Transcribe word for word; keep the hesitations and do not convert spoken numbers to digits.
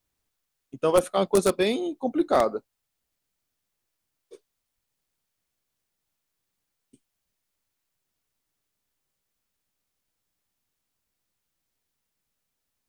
Então vai ficar uma coisa bem complicada.